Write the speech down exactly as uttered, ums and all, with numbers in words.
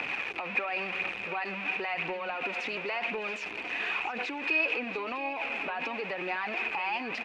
of drawing one black ball out of three black balls. और चूंकि इन दोनों बातों के दरमियान and